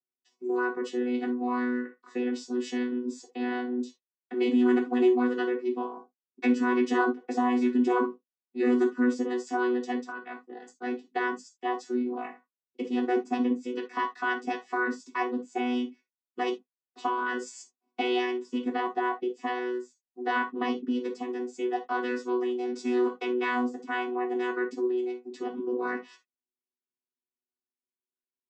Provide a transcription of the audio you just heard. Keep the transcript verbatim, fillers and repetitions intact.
opportunity and more creative solutions, and maybe you end up winning more than other people. And try to jump as high as you can jump. You're the person that's selling the TED Talk after this. Like, that's that's who you are. If you have that tendency to cut content first, I would say, like, pause and think about that, because that might be the tendency that others will lean into, and now's the time more than ever to lean into it more.